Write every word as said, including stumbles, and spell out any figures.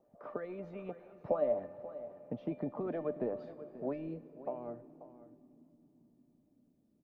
crazy plan. And she concluded with this: we are